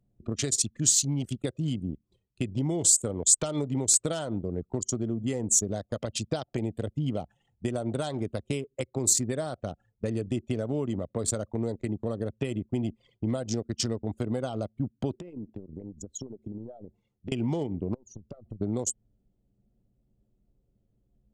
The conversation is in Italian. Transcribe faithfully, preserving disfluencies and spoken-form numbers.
i processi più significativi che dimostrano, stanno dimostrando nel corso delle udienze la capacità penetrativa dell'Andrangheta, che è considerata dagli addetti ai lavori, ma poi sarà con noi anche Nicola Gratteri, quindi immagino che ce lo confermerà, la più potente organizzazione criminale del mondo, non soltanto del nostro